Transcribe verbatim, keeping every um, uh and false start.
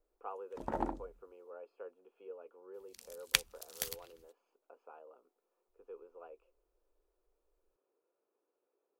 probably the turning point for me where I started to feel, like, really terrible for everyone in this asylum. Because it was like,